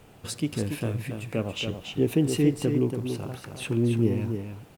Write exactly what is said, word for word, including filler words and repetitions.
Qui avait fait un film super marché. Il a fait une série de tableaux comme ça, sur les lumières.